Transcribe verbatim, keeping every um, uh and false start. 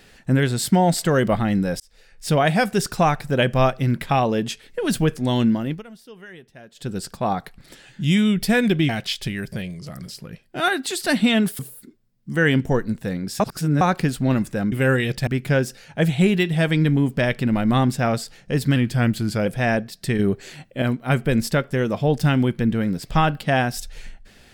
And there's a small story behind this. So I have this clock that I bought in college. It was with loan money, but I'm still very attached to this clock. You tend to be attached to your things, honestly. Uh, just a handful of very important things. And the clock is one of them. Very attached. Because I've hated having to move back into my mom's house as many times as I've had to. Um, I've been stuck there the whole time we've been doing this podcast.